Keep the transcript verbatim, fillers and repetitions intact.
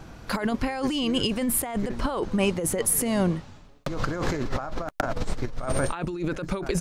Cardinal Parolin even said the Pope may visit soon. I believe that the Pope is